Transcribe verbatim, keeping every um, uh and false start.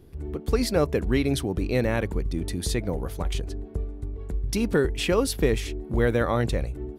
But please note that readings will be inadequate due to signal reflections. Deeper shows fish where there aren't any.